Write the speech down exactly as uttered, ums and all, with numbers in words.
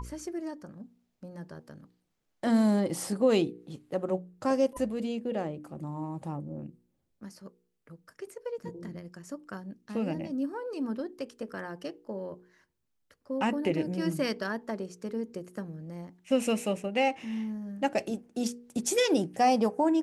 久しぶりだったの？みんなと会ったの。うん、すごい、多分ろっかげつぶりぐらいかな、多分。まあ、そ、ろっかげつぶりだったらあれか、そっか、あれだね、そうだね。日本に戻ってきてから結構、高校の合ってる。同級うん。生と会ったりしてるって言ってたもんね。そうそうそうそう。で、うん。なんかい、い、いちねんにいっかい旅行に